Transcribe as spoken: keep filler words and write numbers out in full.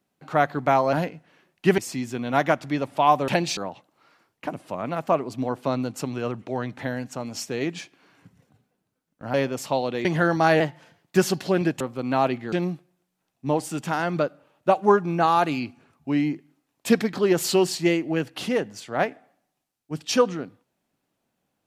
Cracker Ballet giving season, and I got to be the father of ten girl. Kind of fun. I thought it was more fun than some of the other boring parents on the stage. Right, this holiday, her my disciplined of the naughty girl most of the time, but that word naughty we typically associate with kids, right? With children.